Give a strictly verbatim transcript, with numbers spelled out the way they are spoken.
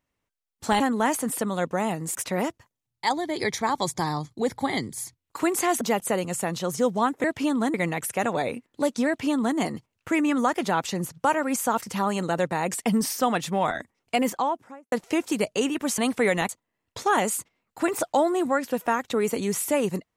Plan less and similar brands. Trip? Elevate your travel style with Quince. Quince has jet-setting essentials you'll want for European linen for your next getaway, like European linen, premium luggage options, buttery soft Italian leather bags, and so much more. And is all priced at fifty to eighty percent for your next. Plus, Quince only works with factories that use safe and